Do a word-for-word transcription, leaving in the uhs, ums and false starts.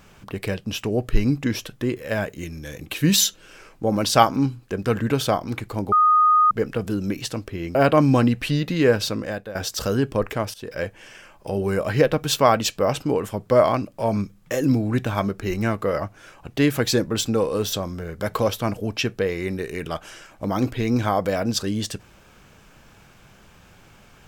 bliver kaldt Den Store Pengedyst. Det er en, en quiz, hvor man sammen, dem der lytter sammen, kan konkurrere, hvem der ved mest om penge. Og er der Moneypedia, som er deres tredje podcastserie. Og, og her der besvarer de spørgsmål fra børn om alt muligt, der har med penge at gøre. Og det er for eksempel sådan noget som, hvad koster en rutsjebane, eller hvor mange penge har verdens rigeste.